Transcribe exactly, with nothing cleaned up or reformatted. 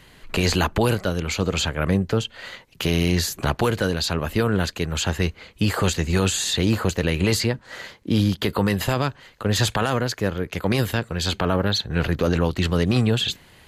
que es la puerta de los otros sacramentos, que es la puerta de la salvación, las que nos hace hijos de Dios e hijos de la Iglesia, y que comenzaba con esas palabras, que, que comienza con esas palabras en el ritual del bautismo de niños,